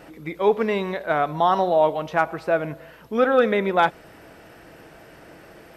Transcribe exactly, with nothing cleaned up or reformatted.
The opening uh, monologue on chapter seven literally made me laugh.